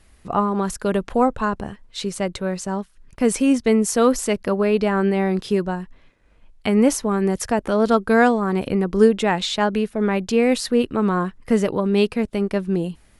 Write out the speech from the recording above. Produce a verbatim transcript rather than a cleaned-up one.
All must go to poor Papa, she said to herself, 'cause he's been so sick away down there in Cuba. And this one that's got the little girl on it in the blue dress shall be for my dear sweet mamma, 'cause it will make her think of me.